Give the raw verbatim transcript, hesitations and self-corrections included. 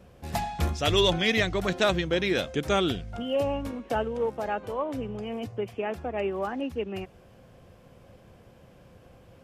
Saludos, Miriam, ¿cómo estás? Bienvenida. ¿Qué tal? Bien, un saludo para todos y muy en especial para Giovanni, que me